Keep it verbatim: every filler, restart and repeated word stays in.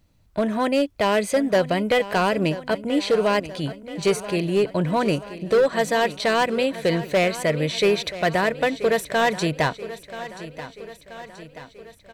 उन्होंने Tarzan the wonder car में अपनी शुरुआत की, जिसके लिए उन्होंने दो हज़ार चार में फ़िल्मफ़ेयर सर्वश्रेष्ठ पदार्पण पुरस्कार जीता।